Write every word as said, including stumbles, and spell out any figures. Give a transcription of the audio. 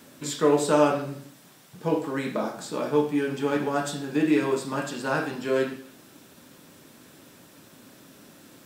The scroll saw and potpourri box. So I hope you enjoyed watching the video as much as I've enjoyed